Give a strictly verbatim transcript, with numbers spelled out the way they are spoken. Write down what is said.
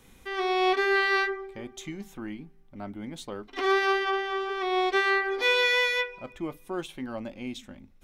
Okay, two, three, and I'm doing a slur, up to a first finger on the A string.